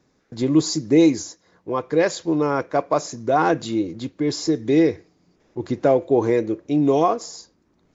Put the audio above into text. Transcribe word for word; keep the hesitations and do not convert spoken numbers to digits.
de lucidez, um acréscimo na capacidade de perceber o que está ocorrendo em nós